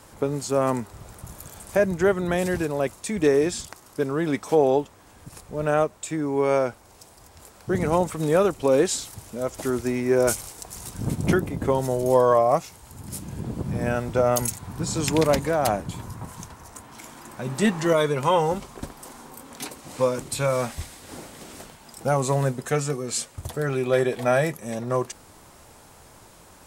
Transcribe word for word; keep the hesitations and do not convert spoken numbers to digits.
Um, hadn't driven Maynard in like two days, been really cold. Went out to uh, bring it home from the other place after the uh, turkey coma wore off, and um, this is what I got. I did drive it home, but uh, that was only because it was fairly late at night and no